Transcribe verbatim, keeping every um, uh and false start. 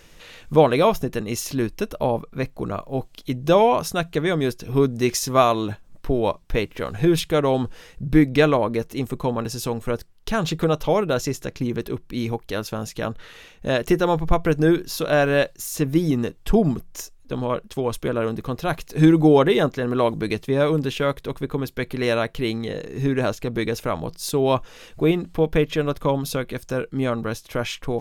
vanliga avsnitten i slutet av veckorna. Och idag snackar vi om just Hudiksvall på Patreon. Hur ska de bygga laget inför kommande säsong för att kanske kunna ta det där sista klivet upp i Hockeyallsvenskan? Eh, tittar man på pappret nu så är det svintomt. De har två spelare under kontrakt. Hur går det egentligen med lagbygget? Vi har undersökt och vi kommer spekulera kring hur det här ska byggas framåt. Så gå in på patreon dot com, sök efter Mjölnbergs Trash Talk